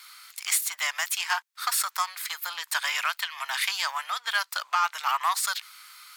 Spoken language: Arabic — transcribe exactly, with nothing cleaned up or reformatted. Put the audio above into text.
استدامتها، خاصة في ظل التغيرات المناخية وندرة بعض العناصر